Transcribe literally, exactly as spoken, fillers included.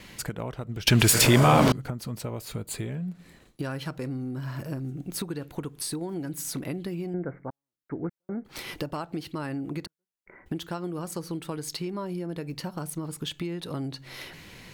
Get Out hat ein bestimmtes Thema. Kannst du uns da was zu erzählen? Ja, ich habe im, ähm, im Zuge der Produktion ganz zum Ende hin, das war zu Ostern, da bat mich mein Gitarrist, Mensch Karin, du hast doch so ein tolles Thema hier mit der Gitarre, hast du mal was gespielt? Und